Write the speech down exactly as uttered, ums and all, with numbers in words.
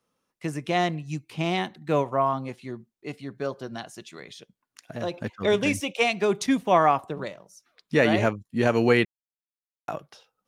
'Cause again, you can't go wrong if you're if you're built in that situation. Yeah, like, totally or at agree. least it can't go too far off the rails. Yeah, you Right? have you have a way out.